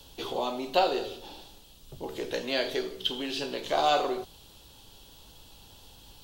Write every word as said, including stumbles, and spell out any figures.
dijo a mitades, porque tenía que subirse en el carro.